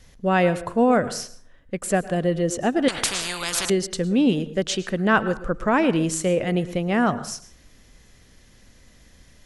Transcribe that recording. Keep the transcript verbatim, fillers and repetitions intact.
Why, of course, except that it is evident to you as it is to me that she could not with propriety say anything else.